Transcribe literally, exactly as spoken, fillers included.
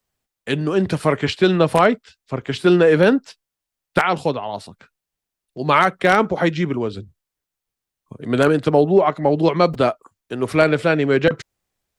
انه انت فركشت لنا فايت، فركشت لنا ايفنت، تعال خد على راسك ومعاك كامب وحيجيب الوزن. ما دام انت موضوعك موضوع مبدأ انه فلان فلاني ما جابش